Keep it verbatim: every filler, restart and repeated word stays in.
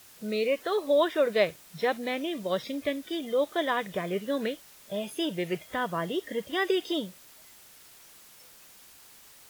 मेरे तो होश उड़ गए जब मैंने वॉशिंगटन की लोकल आर्ट गैलरियों में ऐसी विविधता वाली कृतियां देखीं।